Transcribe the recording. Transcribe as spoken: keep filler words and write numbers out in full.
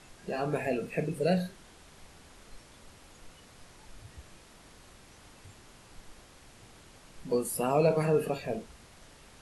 يا عم حلو، بتحب الفراخ؟ بص هقول لك واحده بالفراخ حلو.